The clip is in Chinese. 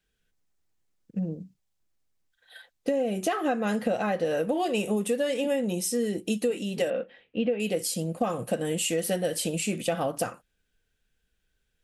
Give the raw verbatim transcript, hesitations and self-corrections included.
嗯。对，这样还蛮可爱的。不过你我觉得因为你是一对一的一对一的情况，可能学生的情绪比较好掌